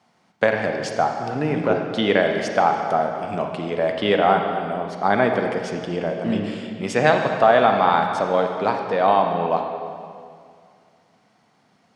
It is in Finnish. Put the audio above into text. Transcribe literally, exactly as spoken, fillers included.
perheellistä, no niin kiireellistä, tai no kiire, kiire no, aina itselle keksii kiireitä, mm. niin, niin se helpottaa elämää, että sä voit lähteä aamulla